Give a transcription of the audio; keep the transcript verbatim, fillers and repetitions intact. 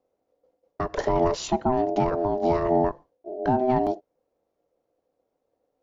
Après la Seconde Guerre mondiale, il y avait